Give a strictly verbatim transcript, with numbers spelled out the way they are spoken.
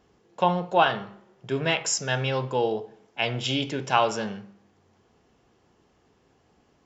Khong Guan Dumex Mamil Gold and G two thousand